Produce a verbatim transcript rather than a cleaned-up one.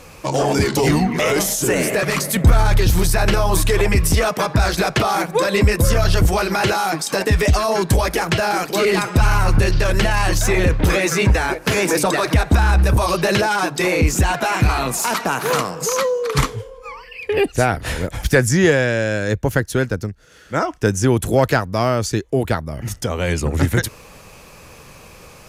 On est au U S A. C'est avec stupeur que je vous annonce que les médias propagent la peur. Dans les médias, je vois le malheur. C'est à T V A, trois quarts d'heure qu'il parle de Donald, c'est le président. Mais ils sont pas capables de voir au-delà des apparences. Apparences. Ça, puis t'as dit, euh, elle est pas factuelle ta tune. Non? T'as dit aux trois quarts d'heure, c'est au quart d'heure. T'as raison, j'ai fait